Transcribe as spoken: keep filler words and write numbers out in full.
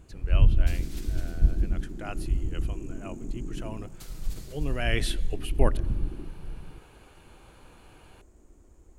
Het welzijn uh, en acceptatie van L G B T-personen op onderwijs, op sport.